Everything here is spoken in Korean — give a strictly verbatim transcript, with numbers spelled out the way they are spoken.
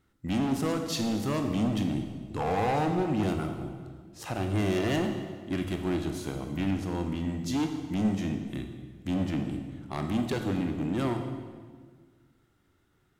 민서, 진서, 민준이 너무 미안하고 사랑해 이렇게 보내줬어요. 민서, 민지, 민준, 민준이. 아, 민자 돌리는군요.